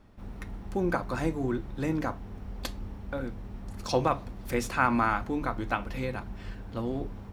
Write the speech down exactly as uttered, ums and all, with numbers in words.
พุ่งกับก็ให้กูเล่นกับเออเขาแบบเฟซไทม์มาพุ่งกับอยู่ต่างประเทศอ่ะแล้ว